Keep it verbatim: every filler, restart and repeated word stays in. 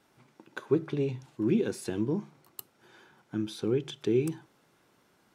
quickly reassemble. I'm sorry, today